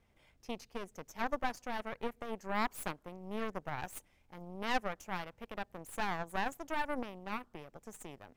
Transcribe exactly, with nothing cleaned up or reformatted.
Teach kids to tell the bus driver if they drop something near the bus and never try to pick it up themselves, as the driver may not be able to see them.